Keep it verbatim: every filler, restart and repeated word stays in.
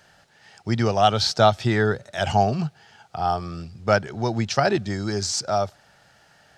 We do a lot of stuff here at home, um, but what we try to do is uh,